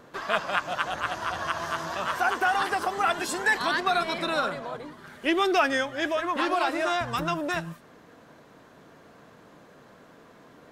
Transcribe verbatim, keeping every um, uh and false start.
산타 할아버지가 선물 안 주신대? 거짓말한 것들은. 머리, 머리. 일 번도 아니에요? 일 번, 일 번, 일 번 아니에요? 맞나 본데?